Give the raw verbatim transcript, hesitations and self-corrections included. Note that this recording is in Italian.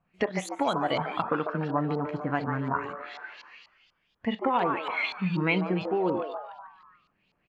per rispondere a quello che il mio bambino poteva rimandare. Per poi, nel momento in cui